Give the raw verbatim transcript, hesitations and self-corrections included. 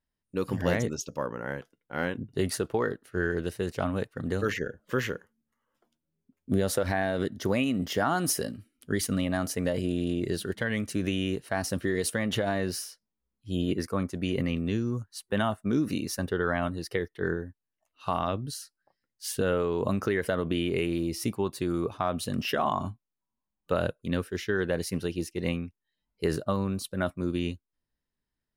No complaints right. in this department. All right. All right. Big support for the fifth John Wick from Dylan. For sure. For sure. We also have Dwayne Johnson recently announcing that he is returning to the Fast and Furious franchise. He is going to be in a new spin-off movie centered around his character Hobbs. So unclear if that'll be a sequel to Hobbs and Shaw, but we know for sure that it seems like he's getting his own spin-off movie.